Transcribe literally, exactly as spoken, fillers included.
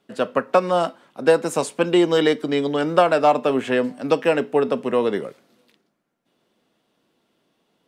പെട്ടെന്ന് അദ്ദേഹത്തെ സസ്പെൻഡ് ചെയ്യുന്നതിലേക്ക് നീങ്ങുന്നു. എന്താണ് യഥാർത്ഥ വിഷയം? എന്തൊക്കെയാണ് ഇപ്പോഴത്തെ പുരോഗതികൾ?